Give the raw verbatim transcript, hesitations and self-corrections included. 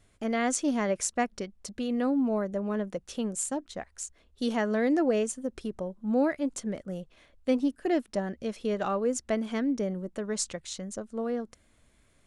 and as he had expected to be no more than one of the king's subjects, he had learned the ways of the people more intimately than he could have done if he had always been hemmed in with the restrictions of loyalty.